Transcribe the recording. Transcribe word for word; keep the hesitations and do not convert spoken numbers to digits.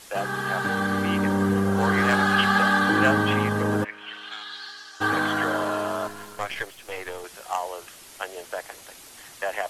that you have to feed it, or you have to keep that without cheese, but with extra, extra mushrooms, tomatoes, olives, onions, that kind of thing. That happens.